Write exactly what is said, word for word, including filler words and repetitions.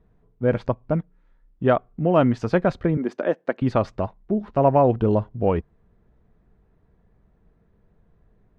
Verstappen, ja molemmista sekä sprintistä että kisasta puhtaalla vauhdilla voitti.